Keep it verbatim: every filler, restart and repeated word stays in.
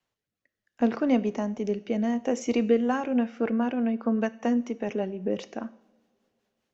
Alcuni abitanti del pianeta si ribellarono e formarono i Combattenti per la Libertà.